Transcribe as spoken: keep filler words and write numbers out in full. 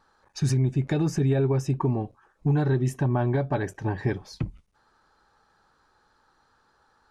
Su significado sería algo así como una revista manga para extranjeros.